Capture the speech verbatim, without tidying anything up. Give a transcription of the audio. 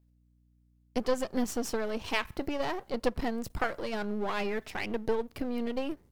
It doesn't necessarily have to be that. It depends partly on why you're trying to build community.